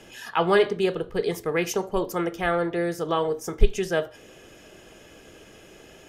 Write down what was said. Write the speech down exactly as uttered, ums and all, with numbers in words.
I wanted to be able to put inspirational quotes on the calendars along with some pictures of